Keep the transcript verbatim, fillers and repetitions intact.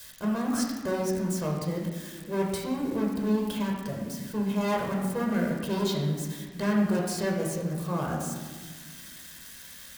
Amongst those consulted were two or three captains who had on former occasions done good service in the cause.